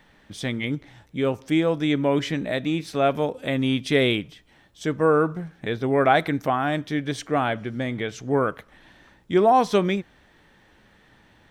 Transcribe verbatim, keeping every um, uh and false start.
singing, you'll feel the emotion at each level and each age. Superb is the word I can find to describe Dominguez's work. You'll also meet